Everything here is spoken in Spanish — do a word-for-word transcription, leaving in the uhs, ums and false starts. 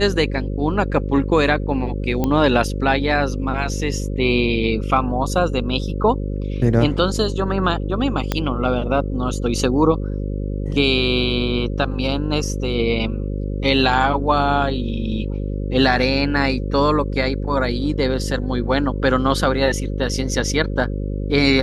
de Cancún, Acapulco era como que una de las playas más este famosas de México. Mira. Entonces yo me yo me imagino, la verdad no estoy seguro, que también este el agua y la arena y todo lo que hay por ahí debe ser muy bueno, pero no sabría decirte a ciencia cierta. Eh,